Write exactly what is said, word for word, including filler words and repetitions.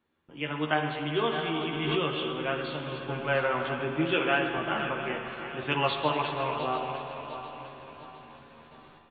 hi ha hagut anys millors i, i pitjors, a vegades s'han complert els objectius i a vegades no tant, perquè de fet l'esport la, la,